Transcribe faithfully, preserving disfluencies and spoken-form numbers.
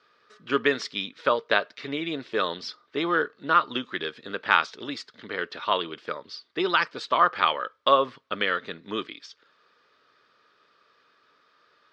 Drabinsky felt that Canadian films, they were not lucrative in the past, at least compared to Hollywood films. They lacked the star power of American movies.